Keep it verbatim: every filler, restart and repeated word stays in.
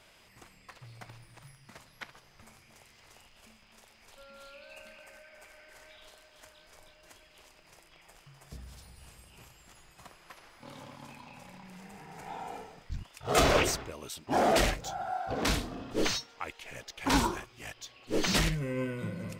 That spell isn't right. I can't cast that yet.